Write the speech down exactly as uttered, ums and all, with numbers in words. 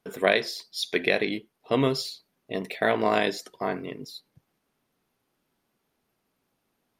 with rice, spaghetti, hummus, and caramelized onions.